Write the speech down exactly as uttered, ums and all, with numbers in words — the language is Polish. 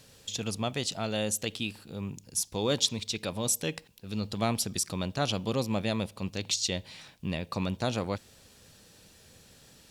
jeszcze rozmawiać, ale z takich um, społecznych ciekawostek wynotowałem sobie z komentarza, bo rozmawiamy w kontekście komentarza właśnie